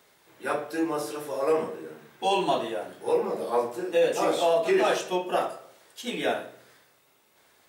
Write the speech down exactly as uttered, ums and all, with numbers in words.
Yaptığı masrafı alamadı yani. Olmadı yani. Olmadı. Altı evet, taş, altı taş, toprak, kil yani.